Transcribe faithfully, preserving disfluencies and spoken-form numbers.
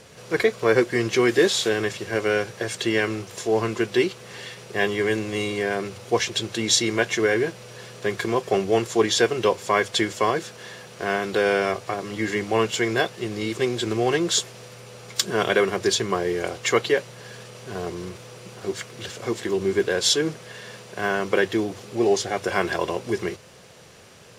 Okay, well I hope you enjoyed this, and if you have a F T M four hundred D and you're in the um, Washington D C metro area, then come up on one forty-seven dot five two five, and uh, I'm usually monitoring that in the evenings and the mornings. Uh, I don't have this in my uh, truck yet. Um, hope, hopefully we'll move it there soon, um, but I do will also have the handheld with me.